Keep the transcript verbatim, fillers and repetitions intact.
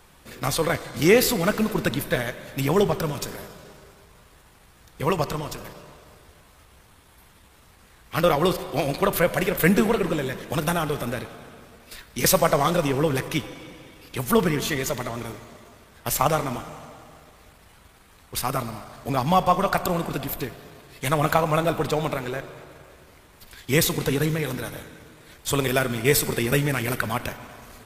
நான் சொல்றேன், இயேசு உனக்குன்னு கொடுத்த கிஃப்டை நீ எவ்வளவு பத்திரமா வச்சிருக்க? எவ்வளவு பத்திரமா வச்சிருக்க? ஆண்டவர் அவ்வளவு கூட படிக்கிற ஃப்ரெண்டு கூட கொடுக்கல, இல்லை உனக்கு தானே ஆண்டவர் தந்தாரு. ஏசப்பாட்டை வாங்குறது எவ்வளவு லக்கி, எவ்வளவு பெரிய விஷயம் ஏசப்பாட்டை வாங்குறது. அது சாதாரணமா? ஒரு சாதாரணமா? உங்க அம்மா அப்பா கூட கர்த்தர் உனக்கு கொடுத்த கிஃப்ட். ஏன்னா உனக்காக முழங்கால் போட்டு ஜெபம் பண்றாங்கல்ல. இயேசு கொடுத்த எதையுமே இழந்துறாத. சொல்லுங்க எல்லாருமே, இயேசு கொடுத்த எதையுமே நான் இழக்க மாட்டேன்.